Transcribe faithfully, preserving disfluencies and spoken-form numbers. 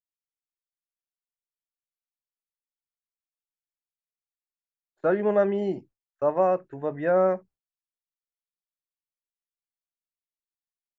Salut mon ami, ça va, tout va bien?